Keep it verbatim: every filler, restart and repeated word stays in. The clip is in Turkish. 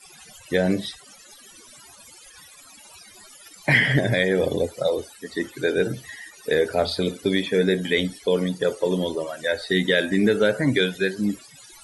Yani eyvallah, sağ olasın. Teşekkür ederim. Ee, karşılıklı bir şöyle brainstorming yapalım o zaman. Ya şey geldiğinde zaten gözlerinin